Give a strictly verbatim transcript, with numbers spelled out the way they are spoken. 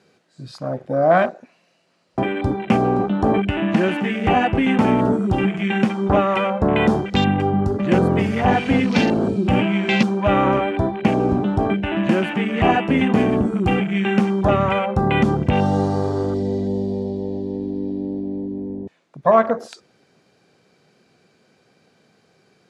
Just like that. Just be happy with who you are. Just be happy with who you are. Just be happy with who you are. The pockets